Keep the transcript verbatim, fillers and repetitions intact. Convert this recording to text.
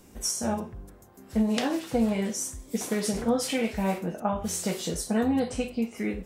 So, and the other thing is, is there's an illustrated guide with all the stitches, but I'm going to take you through